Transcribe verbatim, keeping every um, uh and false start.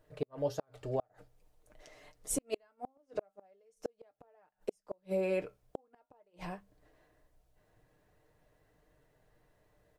que vamos a actuar. Si miramos, Rafael, esto ya para escoger una pareja,